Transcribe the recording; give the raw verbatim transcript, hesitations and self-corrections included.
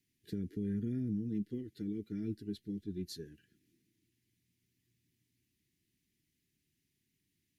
Tapoera non importa lo que alteres pote dicer.